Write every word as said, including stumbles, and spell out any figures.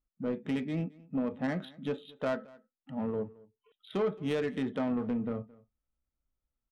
By clicking no thanks, just start download. So here it is downloading the